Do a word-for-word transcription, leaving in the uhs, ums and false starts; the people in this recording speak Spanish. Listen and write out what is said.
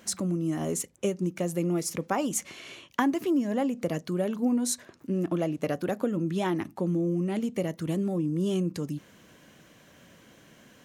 las comunidades étnicas de nuestro país. Han definido la literatura algunos, o la literatura colombiana, como una literatura en movimiento,